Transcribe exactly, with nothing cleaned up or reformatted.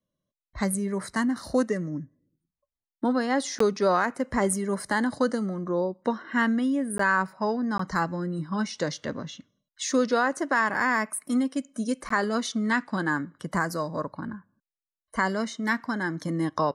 پذیرفتن خودمون. ما باید شجاعت پذیرفتن خودمون رو با همه ضعف‌ها و ناتوانی‌هاش داشته باشیم. شجاعت برعکس اینه که دیگه تلاش نکنم که تظاهر کنم. تلاش نکنم که نقاب